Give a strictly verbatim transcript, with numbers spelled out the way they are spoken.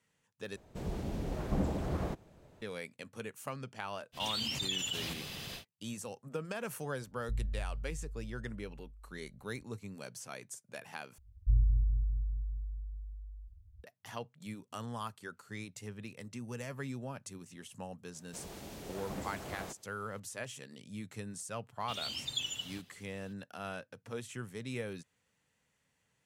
that it's doing and put it from the palette onto the easel. The metaphor is broken down. Basically, you're going to be able to create great looking websites that have help you unlock your creativity and do whatever you want to with your small business or podcaster obsession. You can sell products. You can uh, post your videos.